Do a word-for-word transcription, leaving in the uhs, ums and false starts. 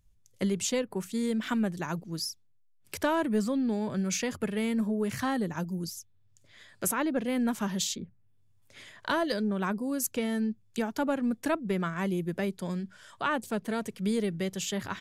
اللي بشاركوا فيه محمد العجوز. كتار بيظنوا أنه الشيخ برين هو خال العجوز، بس علي برين نفى هالشي. قال أنه العجوز كان يعتبر متربي مع علي ببيتهم، وقعد فترات كبيرة ببيت الشيخ أحمد